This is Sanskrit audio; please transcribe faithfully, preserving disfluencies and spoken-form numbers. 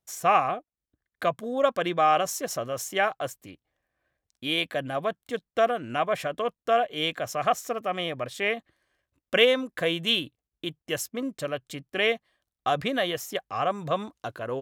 सा कपूरपरिवारस्य सदस्या अस्ति, एकनवत्युत्तरनवशतोत्तरएकसहस्रतमे वर्षे प्रेम् कैदी इत्यस्मिन् चलच्चित्रे अभिनयस्य आरम्भम् अकरोत्।